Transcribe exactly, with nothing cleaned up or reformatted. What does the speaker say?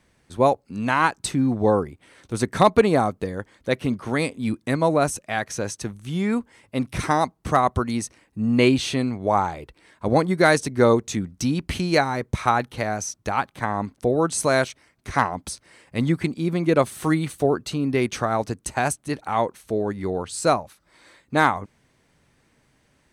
Well, not to worry. There's a company out there that can grant you M L S access to view and comp properties nationwide. I want you guys to go to dpipodcast.com forward slash comps, and you can even get a free fourteen-day trial to test it out for yourself. Now,